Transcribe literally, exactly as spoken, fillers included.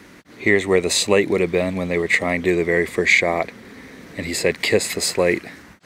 Here's where the slate would have been when they were trying to do the very first shot. And he said, kiss the slate.